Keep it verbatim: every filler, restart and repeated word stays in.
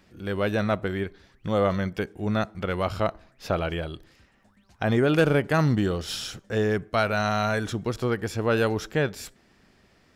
le vayan a pedir nuevamente una rebaja salarial. A nivel de recambios, eh, para el supuesto de que se vaya Busquets,